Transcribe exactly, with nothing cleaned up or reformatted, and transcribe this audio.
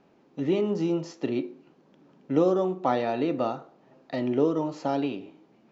Rienzi Street Lorong Paya Lebar and Lorong Salleh